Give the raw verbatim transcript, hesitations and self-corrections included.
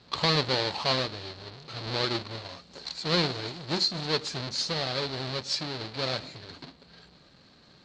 carnival holiday, the Mardi Gras. So anyway, this is what's inside, and let's see what we got here.